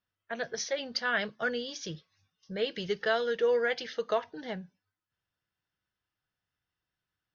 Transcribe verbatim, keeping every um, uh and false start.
and at the same time uneasy. Maybe the girl had already forgotten him.